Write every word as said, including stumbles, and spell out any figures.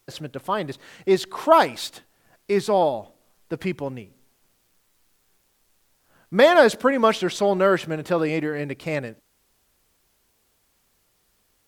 Testament defined is, is Christ is all the people need. Manna is pretty much their sole nourishment until they enter into Canaan.